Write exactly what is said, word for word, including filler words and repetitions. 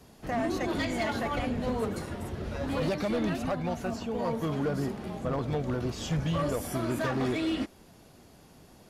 À chacune et à chacun du groupe. Il y a quand même une fragmentation un peu, vous l'avez, malheureusement vous l'avez subi lorsque vous êtes allé